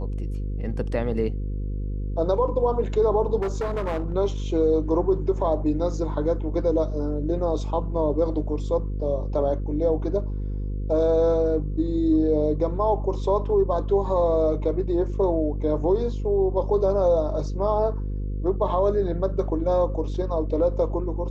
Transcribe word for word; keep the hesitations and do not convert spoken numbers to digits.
وابتدي. انت بتعمل ايه؟ انا برضو بعمل كده برضو، بس احنا ما عندناش جروب الدفعة بينزل حاجات وكده، لا لنا اصحابنا بياخدوا كورسات تبع الكلية وكده، آه بيجمعوا كورسات ويبعتوها كبي دي اف وكفويس، وباخدها انا اسمعها. بيبقى حوالي المادة كلها كورسين او ثلاثة، كل كورس